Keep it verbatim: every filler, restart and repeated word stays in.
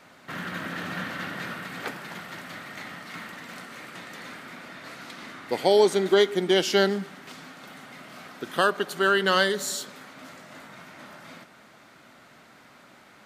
The hull is in great condition. The carpet's very nice.